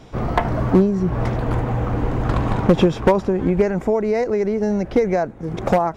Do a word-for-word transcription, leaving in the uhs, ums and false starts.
Easy. But you're supposed to, you get in forty-eight, look at even the kid got the clock.